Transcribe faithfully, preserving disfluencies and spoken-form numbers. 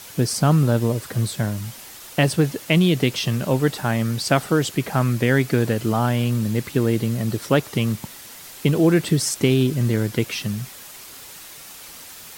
with some level of concern. As with any addiction, over time, sufferers become very good at lying, manipulating, and deflecting in order to stay in their addiction.